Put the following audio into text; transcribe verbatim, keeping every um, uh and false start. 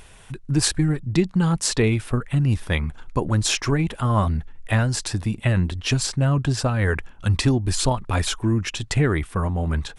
The Spirit did not stay for anything, but went straight on, as to the end just now desired, until besought by Scrooge to tarry for a moment.